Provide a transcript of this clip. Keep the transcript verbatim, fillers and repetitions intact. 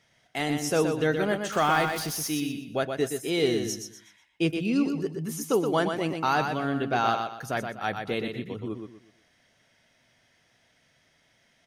And so they're going to try to see what this is. If you, this is the one thing I've learned about, because I've, I've dated people who